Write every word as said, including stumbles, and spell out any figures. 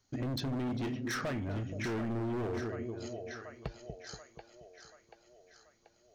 Intermediate trainer during the war.